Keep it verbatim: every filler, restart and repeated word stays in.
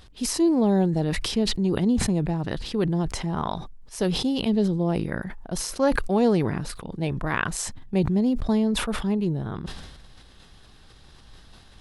He soon learned that if Kit knew anything about it, he would not tell. So he and his lawyer, a slick, oily rascal named Brass, made many plans for finding them.